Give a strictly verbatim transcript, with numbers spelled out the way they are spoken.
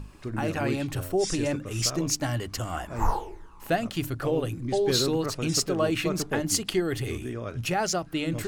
eight a m to four p m Eastern Standard Time. Thank you for calling All Sorts Installations and Security. Jazz up the entrance.